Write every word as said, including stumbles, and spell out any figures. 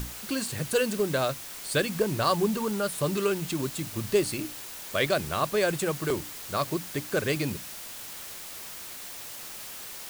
Cyclist హెచ్చరించకుండా సరిగ్గా నా ముందు ఉన్న సందులోంచి వచ్చి గుద్దేసి, పైగా నాపై అరిచినప్పుడు నాకు తిక్క రేగింది.